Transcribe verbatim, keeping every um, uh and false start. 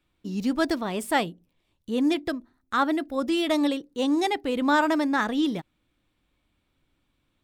ഇരുപത് വയസ്സായി, എന്നിട്ടും അവന് പൊതുയിടങ്ങളിൽ എങ്ങനെ പെരുമാറണമെന്ന് അറിയില്ല.